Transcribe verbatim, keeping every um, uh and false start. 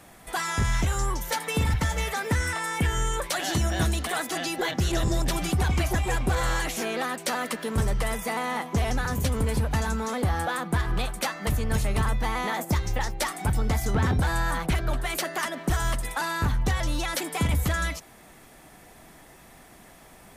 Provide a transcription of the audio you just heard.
Paro, só pirata visionário. Hoje o nome cross good vai virar o mundo de cabeça pra baixo. Ela gosta que manda trazer, mesmo assim deixo ela molhar. Baba, nega, vê se não chega a pé. Nossa frota, vai fundar sua barra. Recompensa tá no top, uh, tá aliança interessante.